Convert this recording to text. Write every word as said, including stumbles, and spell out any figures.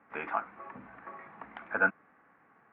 daytime. And then